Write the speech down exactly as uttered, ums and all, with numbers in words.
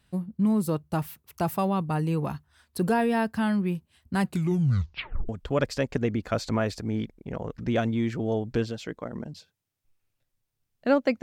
n'ụzọ Tafawa Balewa tụgharịa aka nri na kilomita. To what extent could they be customized to meet, you know, the unusual business requirements? I don't think